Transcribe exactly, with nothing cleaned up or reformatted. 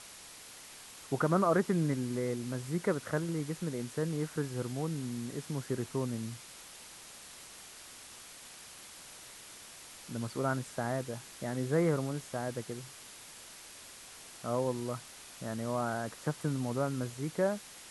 وكمان قريت ان ال- المزيكا بتخلي جسم الانسان يفرز هرمون اسمه سيروتونين، ده مسؤول عن السعادة، يعني زي هرمون السعادة كده. اه والله. يعني هو اكتشفت ان موضوع المزيكا